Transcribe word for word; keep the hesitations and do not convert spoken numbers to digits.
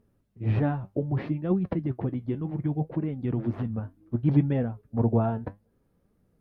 J Umushinga w'Itegeko rigena uburyo bwo kurengera ubuzima bw'ibimera mu Rwanda